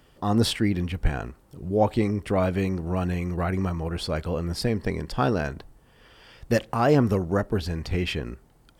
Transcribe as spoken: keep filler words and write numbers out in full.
on the street in Japan, walking, driving, running, riding my motorcycle, and the same thing in Thailand, that I am the representation